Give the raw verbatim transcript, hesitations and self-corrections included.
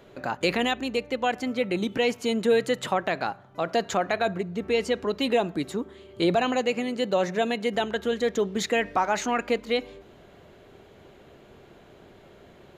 টাকা। এখানে আপনি দেখতে পাচ্ছেন যে ডেলি প্রাইস চেঞ্জ হয়েছে ছ টাকা, অর্থাৎ ছ টাকা বৃদ্ধি পেয়েছে প্রতি গ্রাম পিছু। এবার আমরা দেখে নিই যে দশ গ্রামের যে দামটা চলছে চব্বিশ ক্যারেট পাকা সোনার ক্ষেত্রে